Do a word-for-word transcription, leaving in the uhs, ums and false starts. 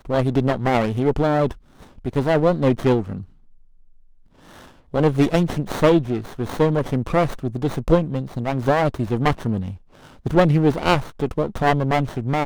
why he did not marry, he replied, "Because I want no children." One of the ancient sages was so much impressed with the disappointments and anxieties of matrimony that when he was asked at what time a man should marry,